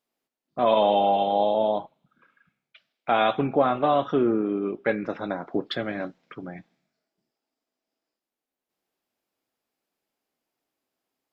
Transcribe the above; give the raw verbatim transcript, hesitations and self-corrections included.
อ๋ออ่าคุณกวางก็คือเป็นศาสนาพุทธใช่ไหมครับถูกไหม